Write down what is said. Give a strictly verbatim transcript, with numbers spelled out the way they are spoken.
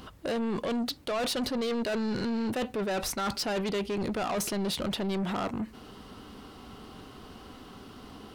ähm, und deutsche Unternehmen dann einen Wettbewerbsnachteil wieder gegenüber ausländischen Unternehmen haben.